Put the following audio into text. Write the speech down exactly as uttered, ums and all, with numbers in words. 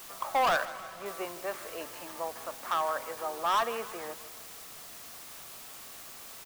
Of course, using this eighteen volts of power is a lot easier